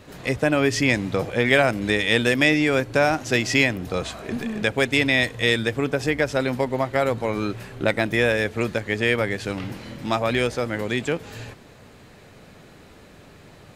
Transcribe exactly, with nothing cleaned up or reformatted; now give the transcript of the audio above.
está novecientos, el grande, el de medio está seiscientos. Uh-huh. Después tiene el de fruta seca, sale un poco más caro por la cantidad de frutas que lleva, que son más valiosas, mejor dicho.